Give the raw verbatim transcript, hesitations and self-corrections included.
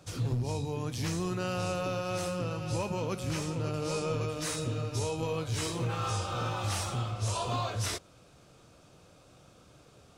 بابا جونم بابا جونم بابا جونم